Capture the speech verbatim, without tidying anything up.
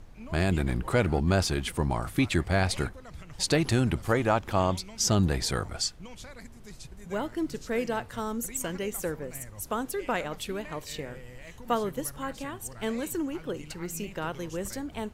and an incredible message from our feature pastor. Stay tuned to Pray dot com's Sunday service. Welcome to Pray dot com's Sunday service, sponsored by Altrua HealthShare. Follow this podcast and listen weekly to receive godly wisdom and